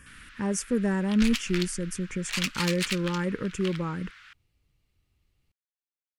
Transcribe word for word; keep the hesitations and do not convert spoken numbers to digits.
As for that I may choose, said Sir Tristram, either to ride or to abide.